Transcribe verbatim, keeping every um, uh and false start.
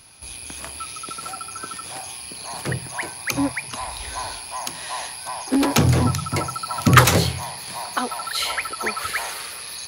Ouch. Ouch. Oof.